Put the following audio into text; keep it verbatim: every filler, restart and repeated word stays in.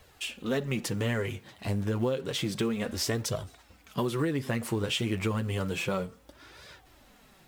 led me to Mary and the work that she's doing at the centre. I was really thankful that she could join me on the show.